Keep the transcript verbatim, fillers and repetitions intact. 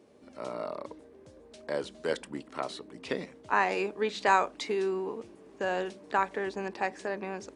uh, as best we possibly can. I reached out to the doctors and the techs that I knew